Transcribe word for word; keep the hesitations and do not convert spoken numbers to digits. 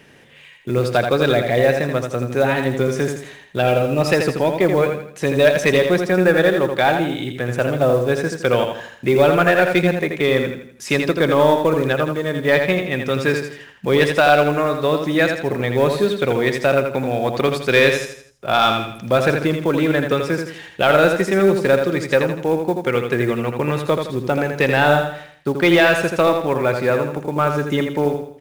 Los tacos de la calle hacen bastante daño, entonces la verdad no sé, supongo que voy- sería, sería cuestión de ver el local y, y pensármela dos veces, pero de igual manera fíjate que siento que no coordinaron bien el viaje, entonces voy a estar unos dos días por negocios, pero voy a estar como otros tres, am, va a ser tiempo libre, entonces la verdad es que sí me gustaría turistear un poco, pero te digo, no conozco absolutamente nada. Tú que ya has estado por la ciudad un poco más de tiempo,